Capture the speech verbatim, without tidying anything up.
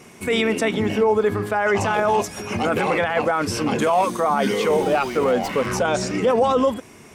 theme and taking you through all the different fairy tales. And I think we're going to head round to some dark rides shortly afterwards. But uh, yeah, what I love.